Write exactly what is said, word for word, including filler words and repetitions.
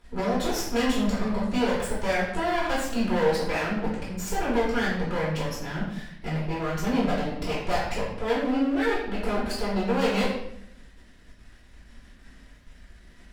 Well, just mention to Uncle Felix that there are four husky boys around with considerable time to burn just now, and if he wants anybody to take that trip for him, he might be coaxed into doing it.